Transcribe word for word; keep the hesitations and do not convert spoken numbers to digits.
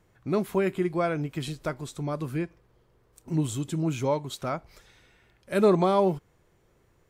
Não foi aquele Guarani que a gente está acostumado a ver nos últimos jogos, tá? É normal,